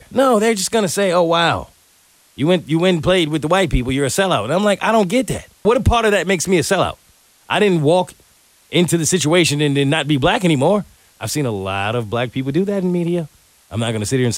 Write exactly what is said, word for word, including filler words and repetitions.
No, they're just going to say, oh, wow, you went, you went and played with the white people. You're a sellout. And I'm like, I don't get that. What a part of that makes me a sellout? I didn't walk into the situation and then not be black anymore. I've seen a lot of black people do that in media. I'm not going to sit here and